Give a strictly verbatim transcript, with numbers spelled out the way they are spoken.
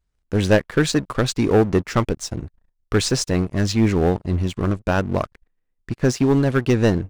There's that cursed crusty old de Trumpetson, persisting, as usual, in his run of bad luck, because he will never give in,